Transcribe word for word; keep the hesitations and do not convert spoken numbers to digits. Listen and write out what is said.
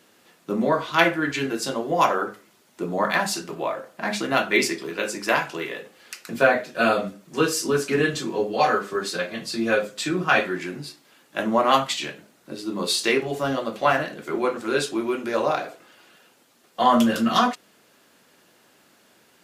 The more hydrogen that's in a water, the more acid the water. Actually, not basically, that's exactly it. In fact, um, let's, let's get into a water for a second. So you have two hydrogens and one oxygen. This is the most stable thing on the planet. If it wasn't for this, we wouldn't be alive. On an oxygen,